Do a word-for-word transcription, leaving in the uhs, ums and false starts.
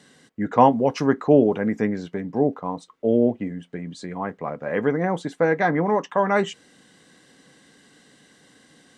You can't watch or record anything as it's being broadcast or use B B C iPlayer, but everything else is fair game. You want to watch Coronation?